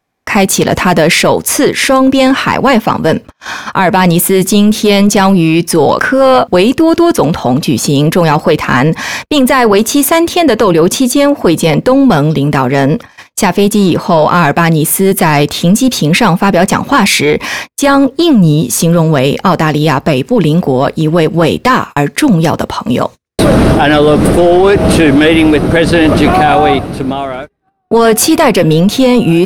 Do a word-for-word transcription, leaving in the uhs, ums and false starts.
开启了他的首次双边海外访问。阿尔巴尼斯今天将与佐科维多多总统举行重要会谈，并在为期三天的逗留期间会见东盟领导人。下飞机以后，阿尔巴尼斯在停机坪上发表讲话时，将印尼形容为澳大利亚北部邻国一位伟大而重要的朋友。And I look forward to meeting with President Jokowi tomorrow. 我期待着明天与